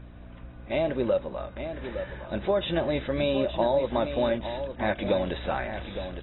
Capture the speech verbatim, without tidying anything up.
And we level up. And we level up. Unfortunately for me, all of my points have to go into science.